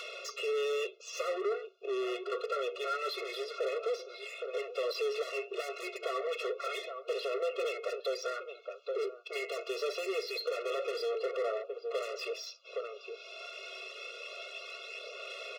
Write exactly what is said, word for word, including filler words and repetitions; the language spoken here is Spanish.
Es que Sauron eh, creo que también tiene unos inicios diferentes, entonces la gente la han criticado mucho. A mí personalmente me encantó esa, me encantó, me, me encantó esa serie, estoy esperando la tercera temporada con ansias, con ansias.